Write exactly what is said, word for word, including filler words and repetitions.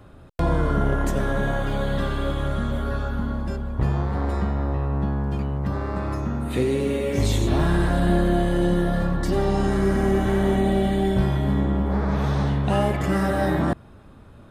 Fish